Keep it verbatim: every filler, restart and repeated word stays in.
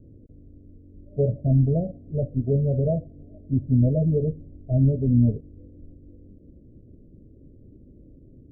Por San Blas la cigüeña verás, y si no la vieres, año de nieve.